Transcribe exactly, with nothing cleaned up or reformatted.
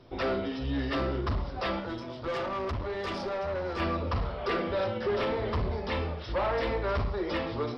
Many years and love inside, and I can't find a thing for